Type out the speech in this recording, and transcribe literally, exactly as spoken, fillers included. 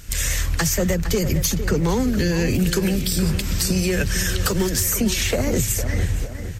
à s'adapter à des petites commandes, une commune qui, qui euh, commande six chaises.